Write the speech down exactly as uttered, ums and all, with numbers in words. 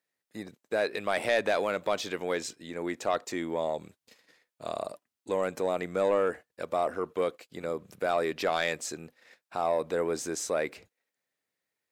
you know, that in my head that went a bunch of different ways. You know, we talked to um, uh, Lauren Delany Miller about her book, you know, The Valley of Giants, and how there was this like